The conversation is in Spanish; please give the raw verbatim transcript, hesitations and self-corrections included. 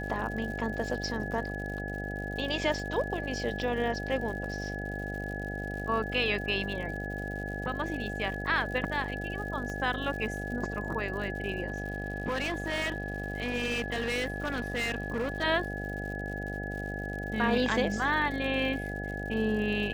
encanta, me encanta esa opción. Cuando... ¿Inicias tú o inicio yo las preguntas? Ok, ok, mira. Vamos a iniciar. Ah, verdad, aquí va a constar lo que es nuestro juego de trivias. Podría ser, eh, tal vez, conocer frutas, eh, animales, eh,